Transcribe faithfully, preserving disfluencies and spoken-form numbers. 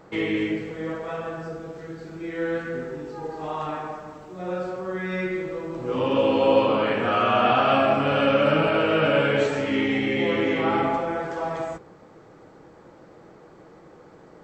For your abundance of the fruits of the earth, your peaceful times, let us pray to the Lord. Lord, have mercy.